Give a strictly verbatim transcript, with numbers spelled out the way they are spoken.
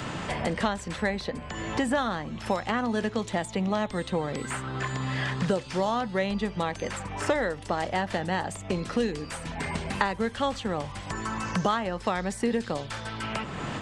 and concentration, designed for analytical testing laboratories. The broad range of markets served by F M S includes agricultural, biopharmaceutical,